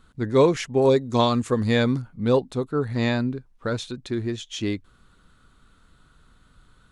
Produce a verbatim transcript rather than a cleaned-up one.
The gauche boy gone from him, Milt took her hand, pressed it to his cheek.